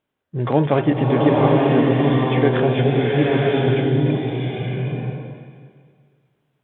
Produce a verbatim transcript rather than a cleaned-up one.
Une grande variété de livres constituent la création de livres de science humaine.